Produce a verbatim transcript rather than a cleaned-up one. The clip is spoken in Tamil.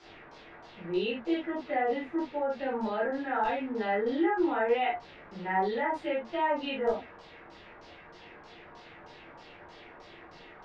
வீட்டுக்கு தரிசு போட்ட மறுநாள் நல்ல மழை, நல்லா செட் ஆகிடும்.